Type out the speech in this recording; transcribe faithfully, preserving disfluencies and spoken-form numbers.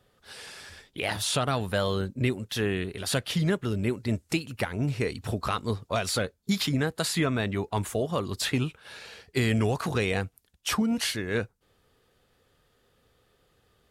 Ja, så har der jo været nævnt, eller så er Kina blevet nævnt en del gange her i programmet. Og altså i Kina, der siger man jo om forholdet til øh, Nordkorea, tunche.